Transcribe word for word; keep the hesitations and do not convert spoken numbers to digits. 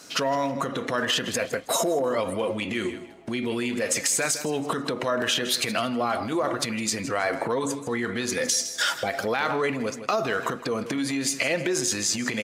Strong crypto partnership is at the core of what we do. We believe that successful crypto partnerships can unlock new opportunities and drive growth for your business. By collaborating with other crypto enthusiasts and businesses, you can